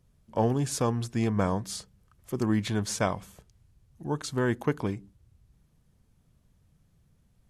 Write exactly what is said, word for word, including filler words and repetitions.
only sums the amounts for the region of south. Works very quickly.